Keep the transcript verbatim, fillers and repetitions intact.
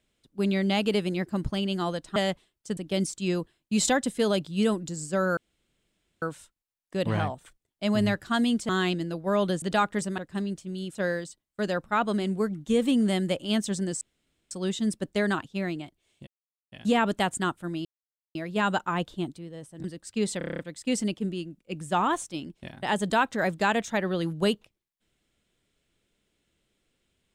when you're negative and you're complaining all the time to the against you, you start to feel like you don't deserve good right. health. And when mm-hmm. they're coming to time and the world is, the doctors are coming to me for, for their problem, and we're giving them the answers and the solutions, but they're not hearing it. Yeah, yeah. yeah but that's not for me. Or, yeah, but I can't do this. And it's excuse after excuse, and it can be exhausting. Yeah. As a doctor, I've got to try to really wake